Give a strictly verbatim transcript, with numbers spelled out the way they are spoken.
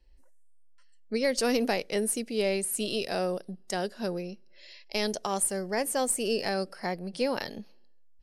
We are joined by N C P A C E O Doug Hoey and also Red Cell C E O Craig McEwen.